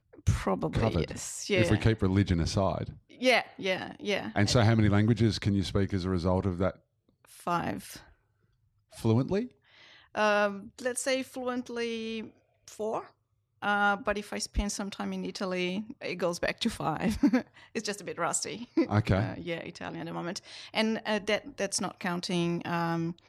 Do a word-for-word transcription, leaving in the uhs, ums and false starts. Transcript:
Probably, covered, yes. Yeah. If we keep religion aside. Yeah, yeah, yeah. And so how many languages can you speak as a result of that? Five. Fluently? Um, let's say fluently four. Uh, but if I spend some time in Italy, it goes back to five. It's just a bit rusty. Okay. Uh, yeah, Italian at the moment. And uh, that that's not counting um,